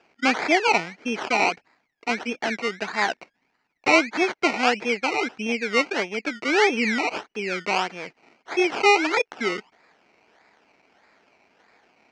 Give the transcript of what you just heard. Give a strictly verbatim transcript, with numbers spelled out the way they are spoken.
"Monsieur," he said, as he entered the hut, "I have just beheld you dance near the river with a girl you met for your daughter. She is so like you."